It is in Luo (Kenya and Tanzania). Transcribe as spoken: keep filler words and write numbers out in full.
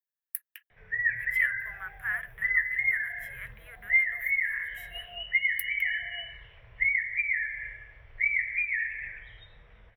Achiel kuom apar ndalo milion achiel iyudo eluf mia achiel.